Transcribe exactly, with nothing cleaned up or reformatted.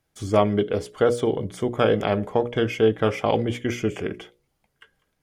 Zusammen mit Espresso und Zucker in einem Cocktailshaker schaumig geschüttelt.